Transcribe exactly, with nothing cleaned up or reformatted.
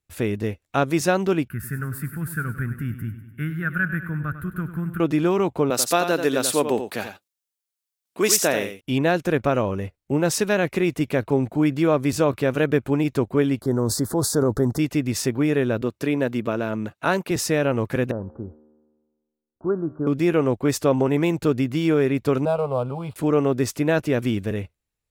fede, avvisandoli che se non si fossero pentiti, egli avrebbe combattuto contro di loro con la spada della sua bocca. Questa è, in altre parole, una severa critica con cui Dio avvisò che avrebbe punito quelli che non si fossero pentiti di seguire la dottrina di Balaam, anche se erano credenti. Quelli che udirono questo ammonimento di Dio e ritornarono a lui furono destinati a vivere,